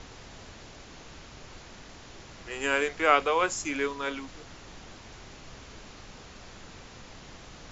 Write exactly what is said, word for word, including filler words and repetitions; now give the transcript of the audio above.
Меня Олимпиада Васильевна любит.